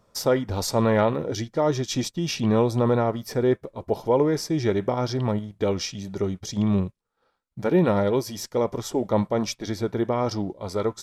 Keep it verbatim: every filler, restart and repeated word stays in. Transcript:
Said Hasanajan říká, že čistější Nil znamená více ryb a pochvaluje si, že rybáři mají další zdroj příjmů. Very Nile získala pro svou kampaň čtyři sta rybářů a za rok